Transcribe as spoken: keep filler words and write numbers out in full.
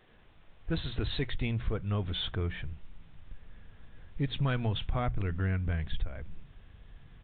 This is the sixteen foot Nova Scotian. It's my most popular Grand Banks type.